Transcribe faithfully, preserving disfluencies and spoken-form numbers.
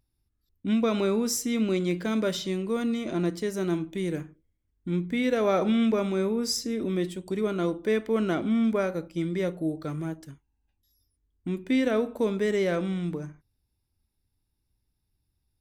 Mbwa mweusi mwenye kamba shingoni anacheza na mpira. Mpira wa mbwa mweusi umechukuliwa na upepo na mbwa akakimbia kuukamata. Mpira uko mbele ya mbwa.